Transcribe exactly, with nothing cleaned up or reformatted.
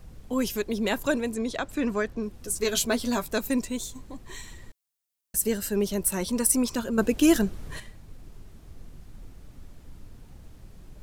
Oh, ich würde mich mehr freuen, wenn Sie mich abfüllen wollten. Das wäre schmeichelhafter, finde ich. Das wäre für mich ein Zeichen, dass Sie mich noch immer begehren.